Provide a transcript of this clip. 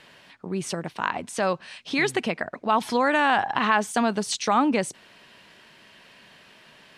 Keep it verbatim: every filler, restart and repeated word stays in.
recertified. So here's the kicker. While Florida has some of the strongest